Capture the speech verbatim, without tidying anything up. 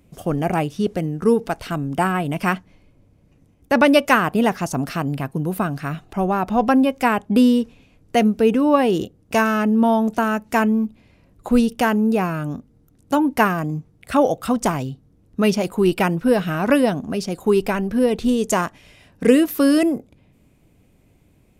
ผลอะไรที่เป็นรูปธรรมได้นะคะแต่บรรยากาศนี่แหละค่ะสำคัญค่ะคุณผู้ฟังคะเพราะว่าพอบรรยากาศดีเต็มไปด้วยการมองตากันคุยกันอย่างต้องการเข้าอกเข้าใจไม่ใช่คุยกันเพื่อหาเรื่องไม่ใช่คุยกันเพื่อที่จะรื้อฟื้น